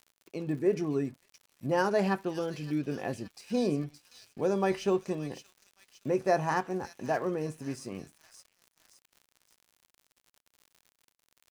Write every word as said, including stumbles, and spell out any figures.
individually. Now they have to learn to do them as a team. Whether Mike Schill can make that happen, that remains to be seen.